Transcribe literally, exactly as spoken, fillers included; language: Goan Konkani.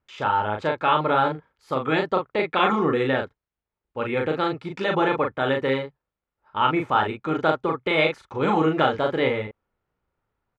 शाराच्या काम्रान सगळे तकटे काडून उडयल्यात. पर्यटकांक कितले बरे पडटाले ते. आमी फारीक करतात तो टॅक्स खंय व्हरून घालतात रे हे?